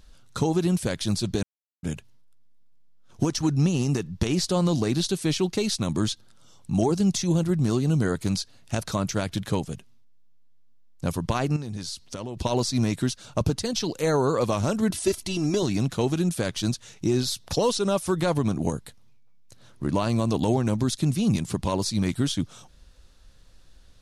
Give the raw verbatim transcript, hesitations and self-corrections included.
COVID infections have been reported, which would mean that based on the latest official case numbers, more than two hundred million Americans have contracted COVID. Now, for Biden and his fellow policymakers, a potential error of one hundred fifty million COVID infections is close enough for government work. Relying on the lower number is convenient for policymakers who